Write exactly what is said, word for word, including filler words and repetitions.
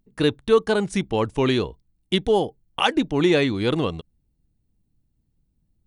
Cryptocurrency portfolio ഇപ്പോ അടിപൊളിയായി ഉയർന്നു വന്നു.